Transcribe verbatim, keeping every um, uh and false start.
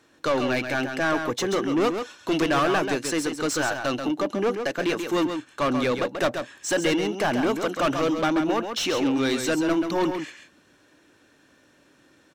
cầu ngày càng cao của chất lượng nước, cùng với đó là việc xây dựng cơ sở hạ tầng cung cấp nước tại các địa phương còn nhiều bất cập, dẫn đến cả nước vẫn còn hơn ba mươi mốt triệu người dân nông thôn